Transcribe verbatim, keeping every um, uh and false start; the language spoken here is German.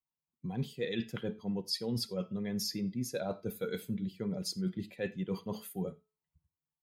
Manche ältere Promotionsordnungen sehen diese Art der Veröffentlichung als Möglichkeit jedoch noch vor.